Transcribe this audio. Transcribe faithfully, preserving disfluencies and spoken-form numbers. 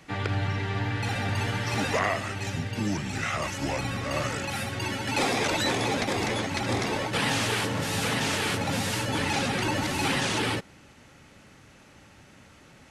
Too bad you only have one life.